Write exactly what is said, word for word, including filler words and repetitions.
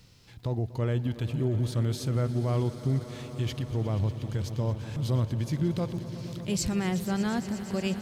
Tagokkal együtt egy jó húszan összeverbuválottunk, és kipróbálhattuk ezt a zanati bicikliutat. És ha már zanat, akkor itt